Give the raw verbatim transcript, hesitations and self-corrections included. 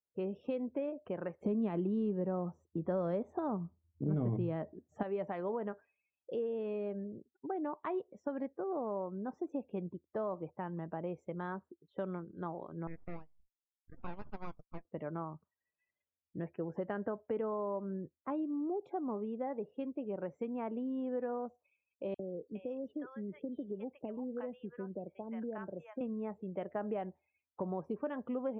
que gente que reseña libros y todo eso. No, no. sé si a, sabías algo. Bueno, eh, bueno, hay sobre todo, no sé si es que en TikTok están, me parece más. Yo no, no, no, pero no, no es que use tanto. Pero um, hay mucha movida de gente que reseña libros. Eh, y todo eso, y gente que busca libros y se intercambian reseñas, intercambian como si fueran clubes de